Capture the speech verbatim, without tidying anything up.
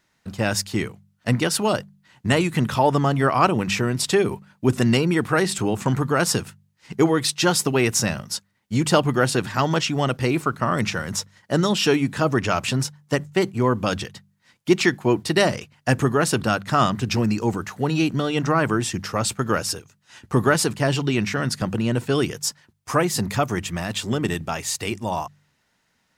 Podcast Q. And guess what? Now you can call them on your auto insurance too with the Name Your Price tool from Progressive. It works just the way it sounds. You tell Progressive how much you want to pay for car insurance, and they'll show you coverage options that fit your budget. Get your quote today at Progressive dot com to join the over twenty-eight million drivers who trust Progressive. Progressive Casualty Insurance Company and Affiliates. Price and coverage match limited by state law.